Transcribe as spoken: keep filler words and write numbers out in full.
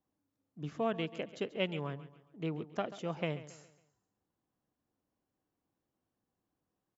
Before they captured anyone, they would touch your hands.